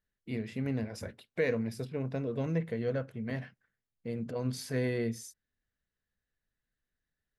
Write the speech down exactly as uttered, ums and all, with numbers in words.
Hiroshima y Nagasaki. Pero me estás preguntando dónde cayó la primera. Entonces,